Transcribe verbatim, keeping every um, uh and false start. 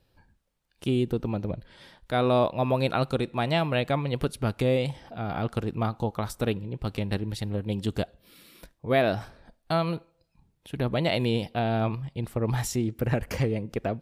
Gitu teman-teman. Kalau ngomongin algoritmanya, mereka menyebut sebagai uh, algoritma co-clustering. Ini bagian dari machine learning juga. Well, um, sudah banyak ini um, informasi berharga yang kita